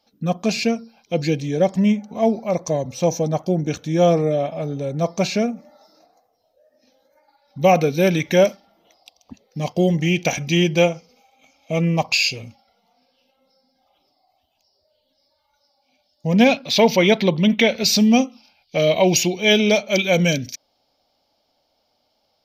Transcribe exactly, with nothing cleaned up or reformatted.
نقش أبجدي رقمي أو أرقام. سوف نقوم باختيار النقشة. بعد ذلك نقوم بتحديد النقش. هنا سوف يطلب منك اسم أو سؤال الأمان.